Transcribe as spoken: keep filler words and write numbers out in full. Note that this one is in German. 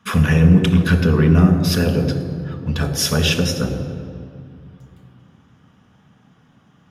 von Helmut und Katharina Servet und hat zwei Schwestern.